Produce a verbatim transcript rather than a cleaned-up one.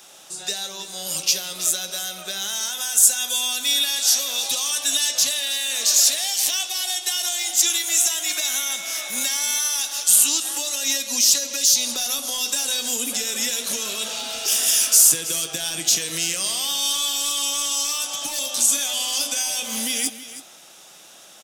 در و محکم زدن به هم عصبانی نشو داد نکش چه خبره در و اینجوری میزنی به هم نه زود برو یه گوشه بشین برا مادرمون گریه کن صدا در که میاد بغض آدم می